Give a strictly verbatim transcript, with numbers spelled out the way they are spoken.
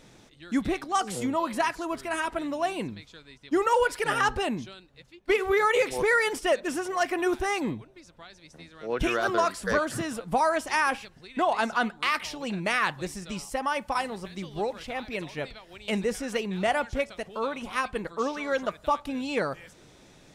You pick Lux, you know exactly what's gonna happen in the lane. You know what's gonna happen. We, we already experienced it. This isn't like a new thing. Caitlyn Lux versus Varus Ashe. No, I'm, I'm actually mad. This is the semifinals of the World Championship, and this is a meta pick that already happened earlier in the fucking year.